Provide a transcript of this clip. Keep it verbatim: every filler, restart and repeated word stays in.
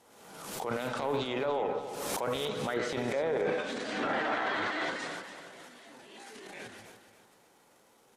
คนนั้นเขาฮีโร่คนนี้ไมซินเดอร์